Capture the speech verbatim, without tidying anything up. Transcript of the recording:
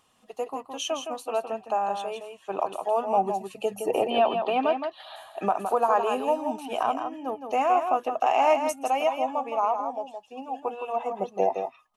بتاكل وبتشرب وفي نفس الوقت انت شايف الأطفال موجودين في كيدز اريا قدامك مقفول عليهم وفي أمن وبتاع، فتبقى قاعد مستريح وهما بيلعبوا ومبسوطين وكل واحد مرتاح.